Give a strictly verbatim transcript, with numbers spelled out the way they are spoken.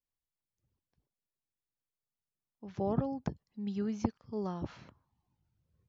ворлд мьюзик лав